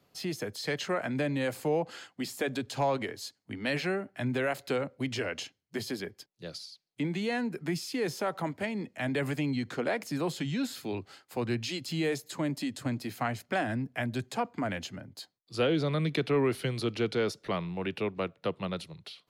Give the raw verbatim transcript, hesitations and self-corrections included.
et cetera. And then therefore, we set the targets. We measure, and thereafter, we judge. This is it. Yes. In the end, the C S R campaign and everything you collect is also useful for the G T S twenty twenty-five plan and the top management. There is an indicatory within the G T S plan monitored by top management.